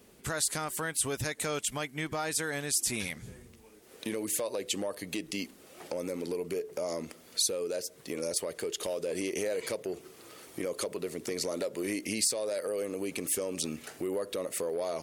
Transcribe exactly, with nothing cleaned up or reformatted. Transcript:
press conference with head coach Mike Neubeiser and his team. You know, we felt like Jamar could get deep on them a little bit, um, so that's you know that's why Coach called that. He, he had a couple, you know, a couple different things lined up, but he, he saw that earlier in the week in films, and we worked on it for a while.